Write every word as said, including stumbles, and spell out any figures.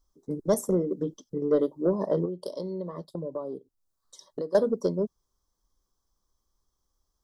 الناس اللي, بيك... اللي ركبوها قالوا لي كأن معاكي موبايل، لدرجة ان